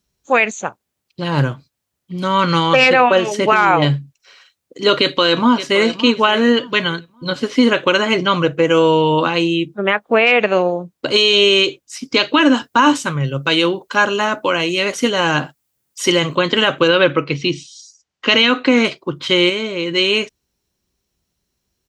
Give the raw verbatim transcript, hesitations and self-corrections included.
fuerza. Claro. No, no sé Pero, cuál wow. sería. Lo que podemos hacer es que igual, bueno, no sé si recuerdas el nombre, pero hay, No me acuerdo. eh, si te acuerdas, pásamelo para yo buscarla por ahí a ver si la, si la encuentro y la puedo ver, porque sí s- creo que escuché de